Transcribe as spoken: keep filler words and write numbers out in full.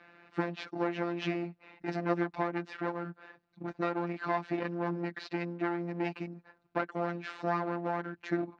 French L'Orangerie is another potted thriller, with not only coffee and rum mixed in during the making, but orange flower water too.